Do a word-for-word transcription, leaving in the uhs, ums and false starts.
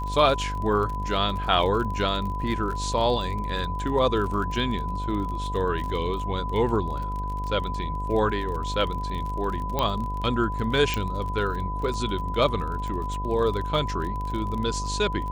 Such were John Howard, John Peter Salling, and two other Virginians who, the story goes, went overland in seventeen forty or seventeen forty-one under commission of their inquisitive governor to explore the country to the Mississippi.